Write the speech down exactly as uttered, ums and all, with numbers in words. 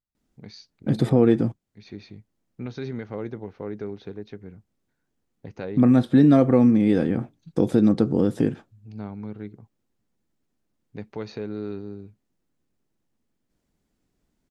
Es, Es tu favorito. sí, sí. No sé si mi favorito por favorito dulce de leche, pero está ahí. Banana Split no lo probé en mi vida yo. Entonces no te puedo decir. No, muy rico. Después el